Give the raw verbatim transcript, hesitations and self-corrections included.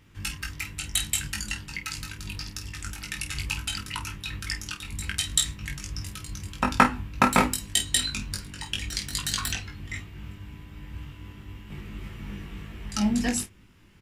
And just